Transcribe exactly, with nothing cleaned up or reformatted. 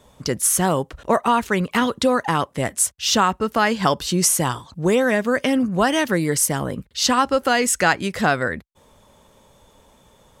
soap, or offering outdoor outfits, Shopify helps you sell. Wherever and whatever you're selling, Shopify's got you covered.